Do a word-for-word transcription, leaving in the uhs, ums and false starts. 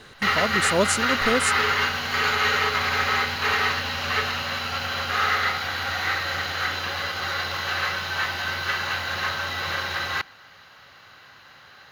You hardly saw a single person.